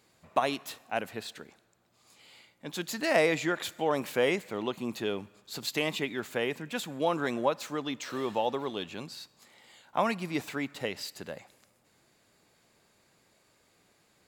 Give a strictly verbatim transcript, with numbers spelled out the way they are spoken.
bite out of history. And so today, as you're exploring faith or looking to substantiate your faith or just wondering what's really true of all the religions, I want to give you three tastes today.